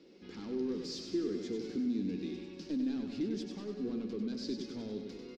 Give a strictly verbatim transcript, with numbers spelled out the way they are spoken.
Power of Spiritual Community. And now here's part one of a message called